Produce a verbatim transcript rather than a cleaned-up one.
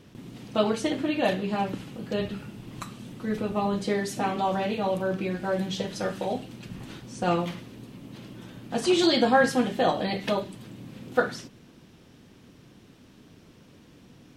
But we're sitting pretty good. We have a good group of volunteers found already. All of our beer garden shifts are full. So that's usually the hardest one to fill, and it filled first.